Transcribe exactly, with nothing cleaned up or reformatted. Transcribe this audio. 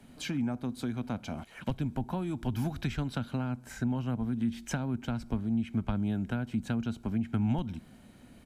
czyli na to, co ich otacza. O tym pokoju po dwóch tysiącach lat, można powiedzieć, cały czas powinniśmy pamiętać i cały czas powinniśmy modlić.